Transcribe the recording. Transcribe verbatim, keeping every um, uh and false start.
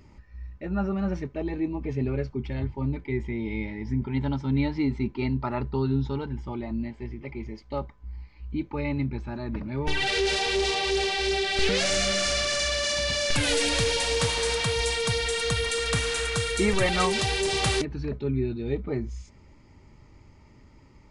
Es más o menos aceptable el ritmo que se logra escuchar al fondo, que se sincronizan los sonidos, y si quieren parar todo de un solo, del solo necesita que dice stop y pueden empezar de nuevo. Y bueno, esto ha sido todo el video de hoy, pues